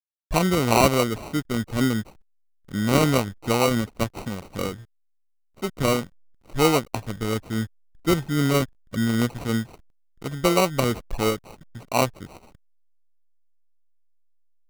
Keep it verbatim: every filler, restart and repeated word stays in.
Pending order of the superintendent, the murmur of joy and affection was heard. Foucault, full of affability, good humor, and munificence, was beloved by his poets, his artists.